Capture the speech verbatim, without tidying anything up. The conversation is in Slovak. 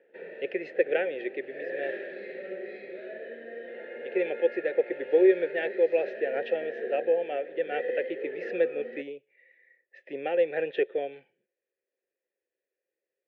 Niekedy si tak vravím, že keby my sme... Niekedy mám pocit, ako keby bojujeme v nejakej oblasti a načávame sa za Bohom a ideme ako takí tí vysmednutí s tým malým hrnčekom